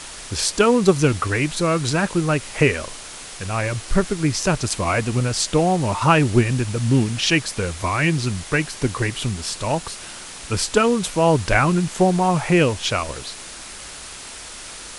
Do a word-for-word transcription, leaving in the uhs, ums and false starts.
The stones of their grapes are exactly like hail, and I am perfectly satisfied that when a storm or high wind and the moon shakes their vines and breaks the grapes from the stalks, the stones fall down and form our hail showers.